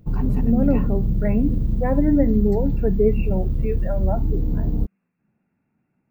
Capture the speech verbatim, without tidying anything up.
Monocoque frames rather than more traditional tube and lasso type.